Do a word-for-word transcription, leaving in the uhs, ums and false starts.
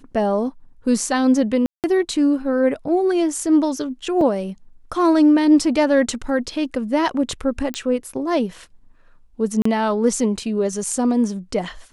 bell, whose sounds had been hitherto heard only as symbols of joy, calling men together to partake of that which perpetuates life, was now listened to as a summons of death.